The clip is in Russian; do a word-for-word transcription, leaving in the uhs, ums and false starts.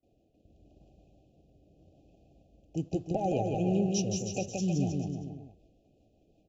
Ты тупая, вонючая скотина.